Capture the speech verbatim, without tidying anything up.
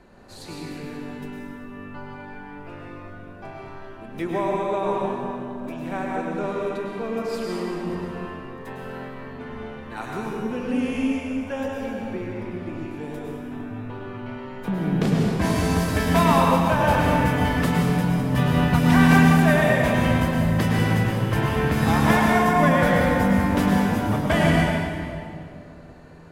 We knew all along we had the love to pull us through. Now who believed that you'd be believing? And all of that I can't say. I have to wear a man.